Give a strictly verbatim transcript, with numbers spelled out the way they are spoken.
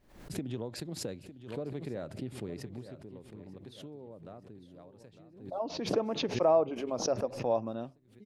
O sistema de log você consegue. Que hora foi criado? Quem foi? Aí você busca pelo nome da pessoa, a data e a hora certinha. É um sistema antifraude, de uma certa forma, né?